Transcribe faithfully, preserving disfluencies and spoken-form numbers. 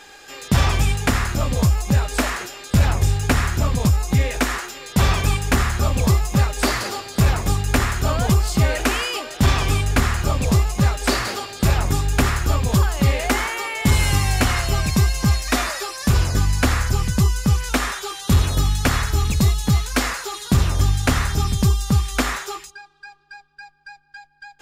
Come on, now check it out. Come on, yeah. Come on, now check it out. Come on, yeah. Come on, now check it out. Come on, yeah.